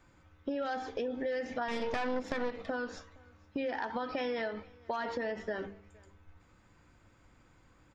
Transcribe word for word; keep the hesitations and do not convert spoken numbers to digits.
He was influenced by the young Soviet poets who advocated voluntarism.